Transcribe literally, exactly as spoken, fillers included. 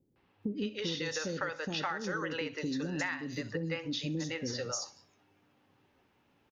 He issued a further charter related to land in the Dengie Peninsula.